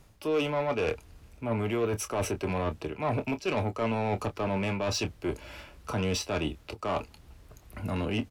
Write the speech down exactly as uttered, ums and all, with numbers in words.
と今まで、まあ、無料で使わせてもらってる。まあもちろん他の方のメンバーシップ加入したりとか、あの、